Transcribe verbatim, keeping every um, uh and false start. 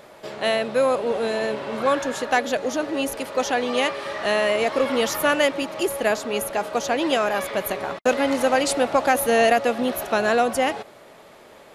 Było, włączył się także Urząd Miejski w Koszalinie, jak również Sanepid i Straż Miejska w Koszalinie oraz P C K. Zorganizowaliśmy pokaz ratownictwa na lodzie.